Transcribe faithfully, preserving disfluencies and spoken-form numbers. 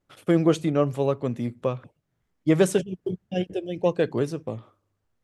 Foi um gosto enorme falar contigo, pá. E a ver se a gente combina aí também qualquer coisa, pá.